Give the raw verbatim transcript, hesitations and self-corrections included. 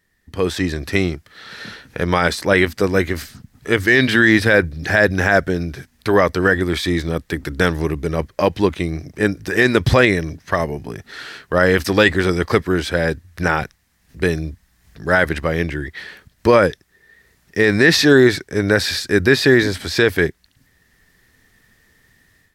postseason team. And my like if the like if if injuries had hadn't happened throughout the regular season, I think the Denver would have been up up looking in in the play-in probably, right? If the Lakers or the Clippers had not been ravaged by injury, but in this series, in this in this series in specific,